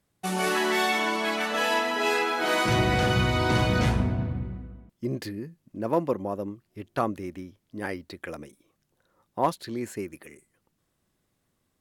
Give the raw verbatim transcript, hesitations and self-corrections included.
இன்று நவம்பர் மாதம் எட்டாம் தேதி ஞாயிற்றுக்கிழமை. ஆஸ்திரேலிய செய்திகள்.